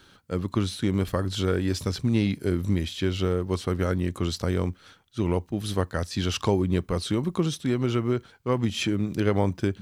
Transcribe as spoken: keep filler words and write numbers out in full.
wykorzystujemy fakt, że jest nas mniej w mieście, że wrocławianie korzystają z urlopów, z wakacji, że szkoły nie pracują. Wykorzystujemy, żeby robić remonty